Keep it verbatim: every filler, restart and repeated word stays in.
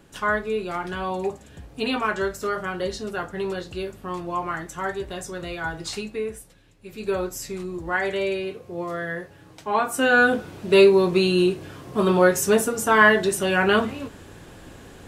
Target, y'all know any of my drugstore foundations I pretty much get from Walmart and Target. That's where they are the cheapest. If you go to Rite Aid or Ulta, they will be on the more expensive side, just so y'all know.